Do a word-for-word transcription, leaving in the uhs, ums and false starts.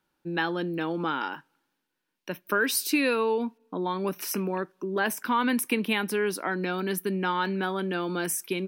melanoma. The first two, along with some more less common skin cancers, are known as the non-melanoma skin